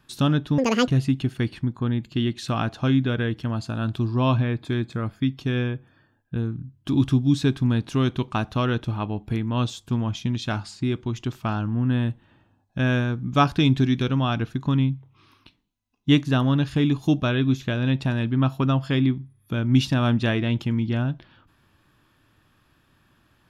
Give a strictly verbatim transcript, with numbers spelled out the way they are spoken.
دوستانتون، کسی که فکر میکنید که یک ساعتهایی داره که مثلا تو راه، تو ترافیک، تو اتوبوس، تو مترو، تو قطار، تو هواپیماست، تو ماشین شخصی، پشت فرمونه، وقت اینطوری داره معرفی کنین. یک زمان خیلی خوب برای گوش کردن چنل بی، من خودم خیلی میشنوم جدیدن که میگن